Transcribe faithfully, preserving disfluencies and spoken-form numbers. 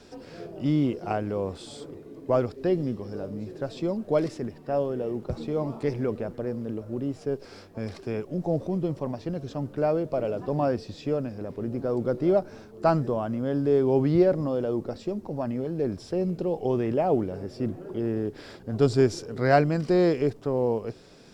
y a los cuadros técnicos de la administración, cuál es el estado de la educación, qué es lo que aprenden los gurises, este, un conjunto de informaciones que son clave para la toma de decisiones de la política educativa, tanto a nivel de gobierno de la educación como a nivel del centro o del aula. Es decir, eh, entonces realmente esto...